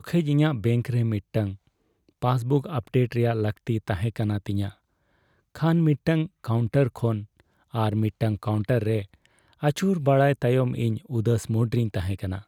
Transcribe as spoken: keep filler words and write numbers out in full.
ᱡᱚᱠᱷᱮᱡ ᱤᱧᱟᱹᱜ ᱵᱮᱝᱠ ᱨᱮ ᱢᱤᱫᱴᱟᱝ ᱯᱟᱥᱵᱩᱠ ᱟᱯᱰᱮᱴ ᱨᱮᱭᱟᱜ ᱞᱟᱹᱠᱛᱤ ᱛᱟᱦᱮᱸ ᱠᱟᱱᱟ ᱛᱤᱧᱟᱹ ᱠᱷᱟᱱ ᱢᱤᱫᱴᱟᱝ ᱠᱟᱣᱩᱱᱴᱟᱨ ᱠᱷᱚᱱ ᱟᱨ ᱢᱤᱫᱴᱟᱝ ᱠᱟᱣᱩᱱᱴᱟᱨ ᱨᱮ ᱟᱹᱪᱩᱨ ᱵᱟᱲᱟᱭ ᱛᱟᱭᱚᱢ ᱤᱧ ᱩᱫᱟᱹᱥ ᱢᱩᱰ ᱨᱤᱧ ᱛᱟᱦᱮᱸ ᱠᱟᱱᱟ ᱾